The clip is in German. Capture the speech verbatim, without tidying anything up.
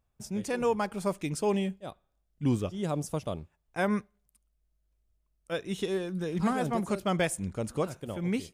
Nintendo, Microsoft gegen Sony. Ja. Loser. Die haben es verstanden. Ähm, ich äh, ich mache ah, ja, erstmal kurz beim Besten, ganz kurz. Ah, genau, Für okay. mich